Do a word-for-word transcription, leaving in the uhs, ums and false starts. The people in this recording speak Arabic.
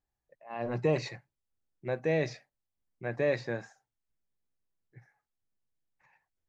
آه، ناتاشا. ناتاشا. ناتاشا.